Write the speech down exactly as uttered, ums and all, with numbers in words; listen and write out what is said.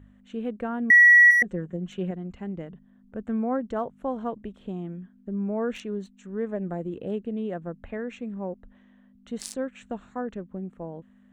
She had gone further than she had intended, but the more doubtful help became, the more she was driven by the agony of a perishing hope to search the heart of Wingfold.